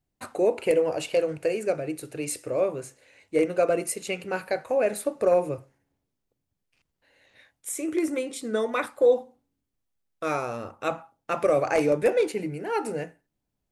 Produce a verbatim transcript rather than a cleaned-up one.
marcou, porque eram, acho que eram três gabaritos ou três provas, e aí no gabarito você tinha que marcar qual era a sua prova. Simplesmente não marcou a, a, a prova. Aí, obviamente, eliminado, né?